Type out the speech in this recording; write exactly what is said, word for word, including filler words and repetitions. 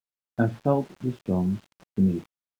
I felt the storms beneath.